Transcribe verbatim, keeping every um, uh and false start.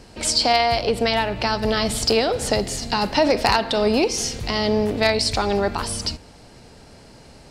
This chair is made out of galvanised steel, so it's uh, perfect for outdoor use and very strong and robust.